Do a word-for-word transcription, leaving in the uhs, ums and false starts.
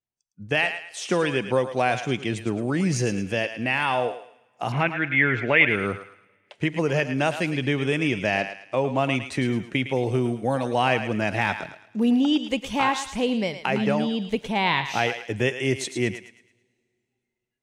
that story that broke last week is the reason that now, a hundred years later, people that had nothing to do with any of that owe money to people who weren't alive when that happened. We need the cash payment. I we don't, need the cash. I. The, it's it.